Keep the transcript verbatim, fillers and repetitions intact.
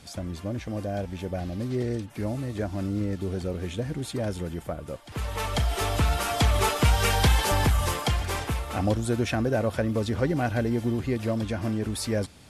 هستم میزبان شما در ویژه برنامه جام جهانی دو هزار و هجده روسیه از رادیو فردا. اما روز دوشنبه در آخرین بازی‌های مرحله گروهی جام جهانی روسیه از